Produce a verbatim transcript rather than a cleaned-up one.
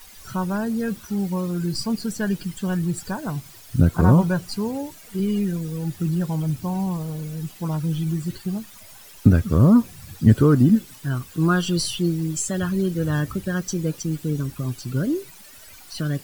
travaille pour euh, le Centre social et culturel d'Escales, à la Roberto, et euh, on peut dire en même temps euh, pour la Régie des écrivains. D'accord. Et toi, Odile? Alors, moi, je suis salariée de la coopérative d'activité et d'emploi Antigone, sur la